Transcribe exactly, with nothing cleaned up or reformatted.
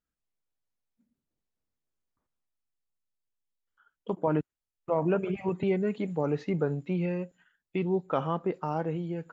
तो policy problem ये होती है ना कि पॉलिसी बनती है, फिर वो कहाँ पे आ रही है,